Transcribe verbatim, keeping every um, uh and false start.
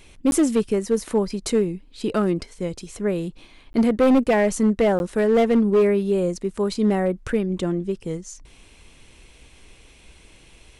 Missus Vickers was forty-two, she owned thirty-three, and had been a garrison belle for eleven weary years before she married prim John Vickers.